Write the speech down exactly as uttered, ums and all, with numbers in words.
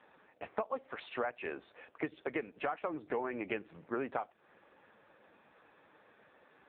It felt like for stretches, because, again, Josh Allen's going against really tough